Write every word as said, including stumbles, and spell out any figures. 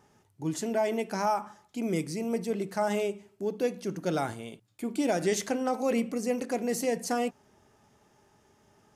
गुलशन राय ने कहा कि मैगजीन में जो लिखा है वो तो एक चुटकुला है, क्योंकि राजेश खन्ना को रिप्रेजेंट करने से अच्छा है